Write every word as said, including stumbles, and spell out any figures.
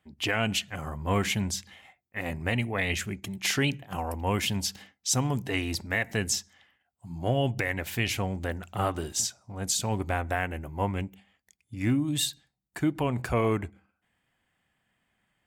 judge our emotions, and many ways we can treat our emotions. Some of these methods are more beneficial than others. Let's talk about that in a moment. Use coupon code